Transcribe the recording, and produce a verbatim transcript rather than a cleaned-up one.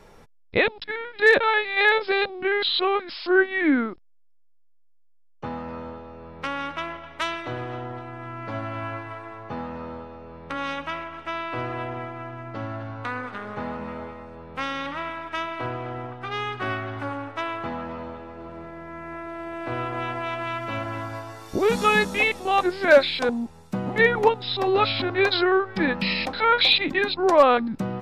And today I have a new song for you. When I need motivation, my one solution is her bitch, cause she is wrong.